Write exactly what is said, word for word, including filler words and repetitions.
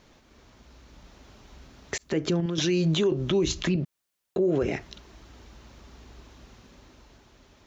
Кстати, он уже идет, дождь, ты б***ковая.